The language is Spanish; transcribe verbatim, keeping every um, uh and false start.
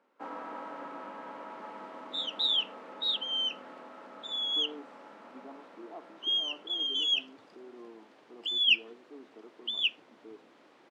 digamos que ha funcionado a través de los años, pero, pero pues sí, a veces se busca reformar un poquito eso.